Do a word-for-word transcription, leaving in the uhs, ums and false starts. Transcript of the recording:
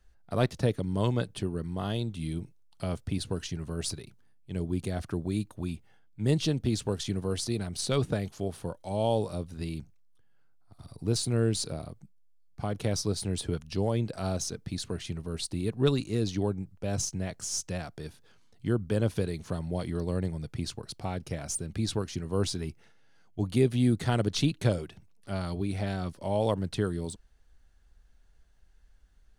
I'd like to take a moment to remind you of Peaceworks University. You know, week after week, we mention Peaceworks University, and I'm so thankful for all of the uh, listeners, uh, podcast listeners who have joined us at Peaceworks University. It really is your best next step. If you're benefiting from what you're learning on the Peaceworks podcast, then Peaceworks University will give you kind of a cheat code. Uh, we have all our materials